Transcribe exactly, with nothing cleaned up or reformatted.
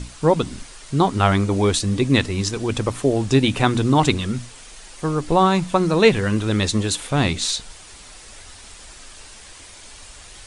Robin, not knowing the worse indignities that were to befall did he come to Nottingham, for reply flung the letter into the messenger's face.